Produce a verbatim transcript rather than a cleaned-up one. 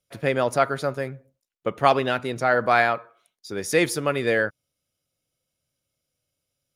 to pay Mel Tucker something, but probably not the entire buyout. So they saved some money there.